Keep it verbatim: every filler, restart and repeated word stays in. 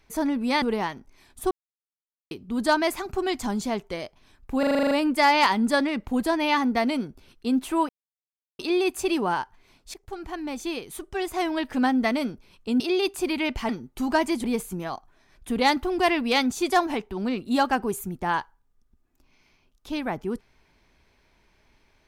선을 위한 도래한 소비 노점의 상품을 전시할 때 보행자의 안전을 보전해야 한다는 인트로 일이칠이와 식품 판매 시 숯불 사용을 금한다는 일이칠이를 반 두 가지 조례했으며 조례안 통과를 위한 시정 활동을 이어가고 있습니다. K라디오